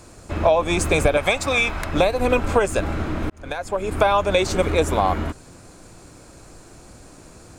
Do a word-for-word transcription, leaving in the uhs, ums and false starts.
All these things that eventually landed him in prison. And that's where he found the Nation of Islam.